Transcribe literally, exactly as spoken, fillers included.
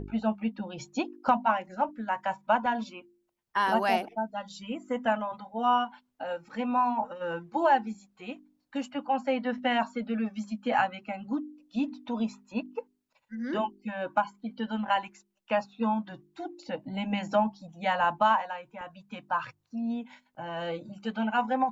plus en plus touristique, comme par exemple la Casbah d'Alger. Ah La ouais. Casbah d'Alger, c'est un endroit euh, vraiment euh, beau à visiter. Ce que je te conseille de faire, c'est de le visiter avec un guide, guide touristique. Mhm. Donc, euh, parce qu'il te donnera l'explication de toutes les maisons qu'il y a là-bas. Elle a été habitée par qui. Euh, il te donnera vraiment